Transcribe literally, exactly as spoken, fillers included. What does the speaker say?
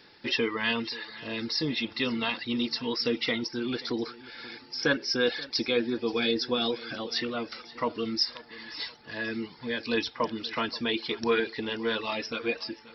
around. Um, as soon as you've done that, you need to also change the little sensor to go the other way as well, else you'll have problems. Um, we had loads of problems trying to make it work and then realised that we had to